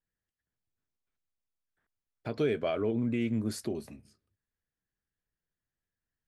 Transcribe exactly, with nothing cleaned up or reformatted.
例えば、ロンリングストーンズ。